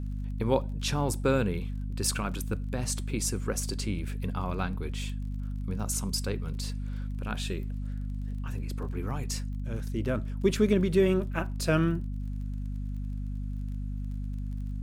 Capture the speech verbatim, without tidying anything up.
In what Charles Burney described as the best piece of recitative in our language. I mean, that's some statement, but actually, I think he's probably right. Earthly Done, which we're going to be doing at um,